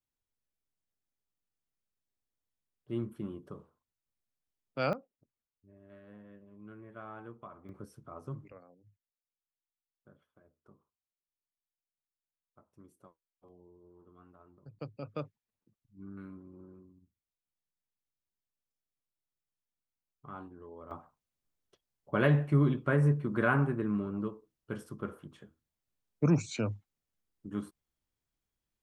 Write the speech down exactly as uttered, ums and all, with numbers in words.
L'infinito. Eh? Eh, non era Leopardi in questo caso? Bravo. Perfetto. Infatti mi stavo domandando. Mm, allora, qual è il, più- il paese più grande del mondo per superficie? Russia. Giusto?